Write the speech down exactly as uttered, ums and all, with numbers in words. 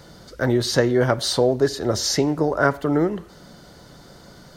And you say you have sold this in a single afternoon?